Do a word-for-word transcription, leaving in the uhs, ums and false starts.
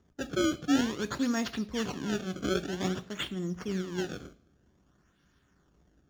The two most important moving periods are then freshman and senior year.